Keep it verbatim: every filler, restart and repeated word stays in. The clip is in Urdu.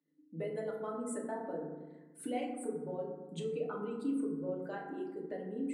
بین الاقوامی سطح پر فلیگ فٹ بال، جو کہ امریکی فٹ بال کا ایک ترمیم